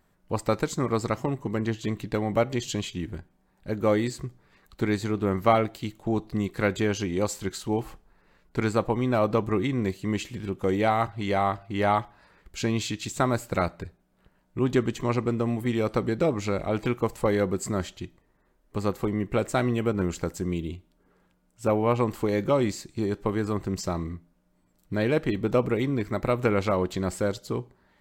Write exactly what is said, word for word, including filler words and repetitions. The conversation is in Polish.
W ostatecznym rozrachunku będziesz dzięki temu bardziej szczęśliwy. Egoizm, który jest źródłem walki, kłótni, kradzieży i ostrych słów, który zapomina o dobru innych i myśli tylko ja, ja, ja, przyniesie ci same straty. Ludzie być może będą mówili o tobie dobrze, ale tylko w twojej obecności, bo za twoimi plecami nie będą już tacy mili. Zauważą twój egoizm i odpowiedzą tym samym. Najlepiej, by dobro innych naprawdę leżało ci na sercu